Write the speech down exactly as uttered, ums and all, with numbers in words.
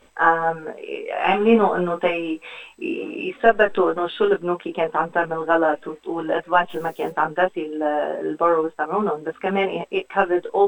عاملينه انه تي يثبتوا انه شو البنوك كانت عم تعمل غلط والادوات اللي ما كانت عم تعطي البوروز تبعونهم، بس كمان it covered all